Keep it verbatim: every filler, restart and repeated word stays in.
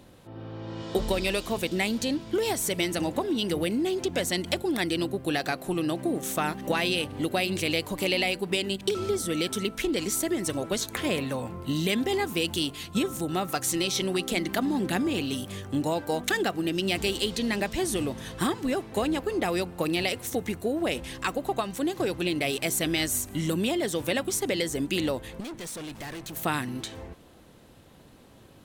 Ugonyo lwe-COVID nineteen luyasebenza ngokomyinge we-ninety percent ekunqandeni ukugula kakhulu nokufa, kwaye lukwayindlela ekhokhelela ekubeni ilizwe lethu liphinde lisebenze ngokwesiqhelo. Le mpelaveki yiVuma Vaccination Weekend kaMongameli. Ngoko xa ngaba uneminyaka eyi-eighteen nangaphezulu, hamba uyogonya kwindawo yokugonyela ekufuphi kuwe. Akukho kwamfuneko yokulinda i-S M S. Lo myalezo uvela kwiSebe lezeMpilo ne-The Solidarity Fund.